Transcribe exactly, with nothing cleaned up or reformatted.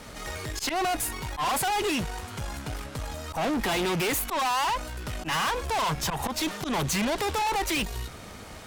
週末大騒ぎ。今回のゲストはなんとチョコチップの地元友達。